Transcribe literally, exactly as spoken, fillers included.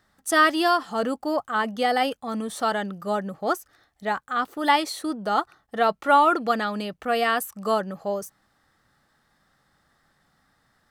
आचार्यहरूको आज्ञालाई अनुसरण गर्नुहोस् र आफूलाई शुद्ध र प्रौढ बनाउने प्रयास गर्नुहोस्।